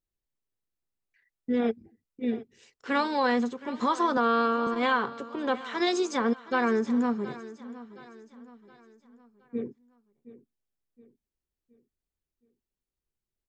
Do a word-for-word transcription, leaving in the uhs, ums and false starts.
음, 음. 그런 거에서 조금 벗어나야 조금 더 편해지지 않을까라는 생각을 해. 음.